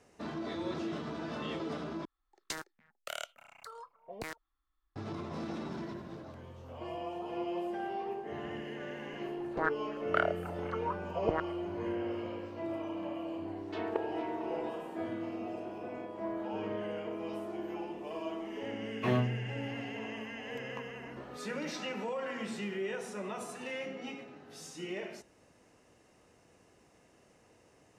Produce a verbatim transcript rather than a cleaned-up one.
Вы очень милы. Всевышней волею Зевеса наследник всех